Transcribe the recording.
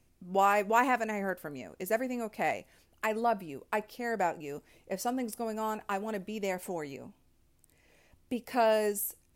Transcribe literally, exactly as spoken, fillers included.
Why, why haven't I heard from you? Is everything okay? I love you. I care about you. If something's going on, I want to be there for you. Because